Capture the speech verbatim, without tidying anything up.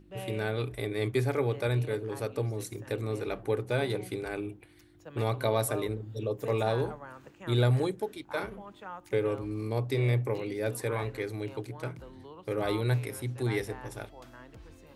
Al final en- empieza a rebotar entre los átomos internos de la puerta y al final to no make a acaba little boat saliendo del otro to tie lado. around the Y counter. la Now, muy I poquita, want y'all to pero know no that tiene these probabilidad two cero, aunque es items muy in one poquita, of the little pero hay small una que sí bags that I pudiese got pasar. for ninety percent